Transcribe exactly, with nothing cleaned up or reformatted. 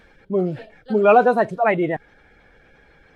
มึงมึงแล้วเราจะใส่ชุดอะไรดีเนี่ย